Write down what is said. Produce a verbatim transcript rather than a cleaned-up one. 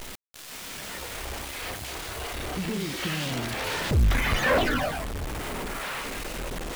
This game.